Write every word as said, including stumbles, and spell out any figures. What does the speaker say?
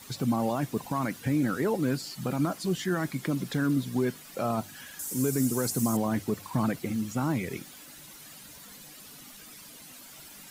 of my life with chronic pain or illness, but I'm not so sure I could come to terms with uh, living the rest of my life with chronic anxiety.